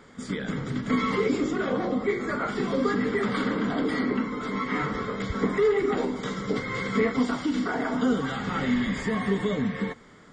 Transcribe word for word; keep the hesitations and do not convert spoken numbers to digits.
也许说了我可以在他身后钻进去。Perigo! Venha passar tudo pra ela. Ana Raiz, Zé Trovão.